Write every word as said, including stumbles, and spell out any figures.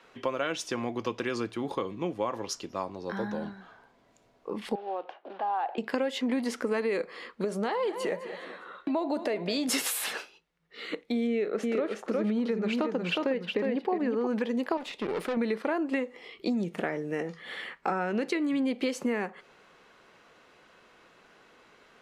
Не понравишься, тебе могут отрезать ухо. Ну, варварски, да, но зато дом. Вот, да. И, короче, люди сказали, вы знаете, могут обидеться. И строчку заменили на что-то, на что я теперь не помню, но наверняка очень family-friendly и нейтральная. Но, тем не менее, песня...